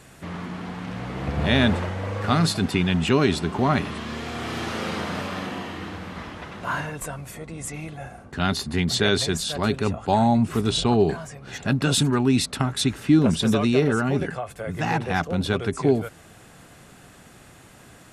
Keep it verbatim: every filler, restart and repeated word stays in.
And Konstantin enjoys the quiet. Konstantin says it's like a balm for the soul and doesn't release toxic fumes into the air either. That happens at the coal